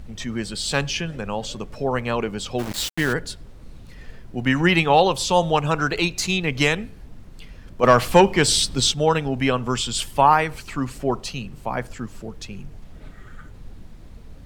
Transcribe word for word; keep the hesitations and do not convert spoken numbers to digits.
to his ascension, then also the pouring out of his Holy Spirit. We'll be reading all of Psalm one hundred eighteen again, but our focus this morning will be on verses five through fourteen. five through fourteen.